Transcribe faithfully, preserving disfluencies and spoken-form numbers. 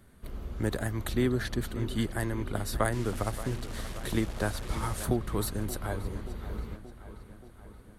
Mit einem Klebestift und je einem Glas Wein bewaffnet, klebt das Paar Fotos ins Album.